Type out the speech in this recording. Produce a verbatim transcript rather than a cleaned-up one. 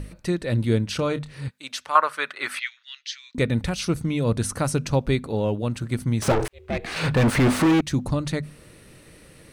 and you enjoyed each part of it. If you want to get in touch with me or discuss a topic or want to give me some feedback, then feel free to contact